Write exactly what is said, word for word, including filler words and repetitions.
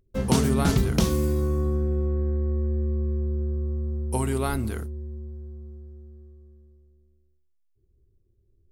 Audiollander. Audiollander.